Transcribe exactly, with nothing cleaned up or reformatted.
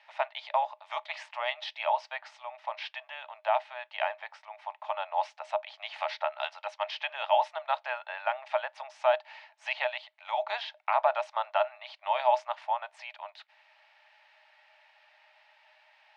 fand ich auch wirklich strange, die Auswechslung von Stindl und dafür die Einwechslung von Conor Noss. Das habe ich nicht verstanden. Also, dass man Stindl rausnimmt nach der äh, langen Verletzungszeit, sicherlich logisch, aber dass man dann nicht Neuhaus nach vorne zieht und